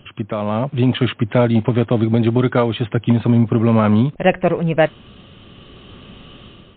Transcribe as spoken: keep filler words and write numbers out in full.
szpitala. Większość szpitali powiatowych będzie borykało się z takimi samymi problemami. Rektor Uniwersytetu